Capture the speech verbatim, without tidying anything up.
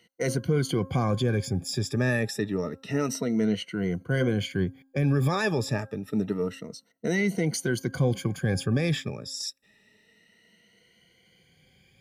As opposed to apologetics and systematics, they do a lot of counseling ministry and prayer ministry, and revivals happen from the devotionalists. And then he thinks there's the cultural transformationalists.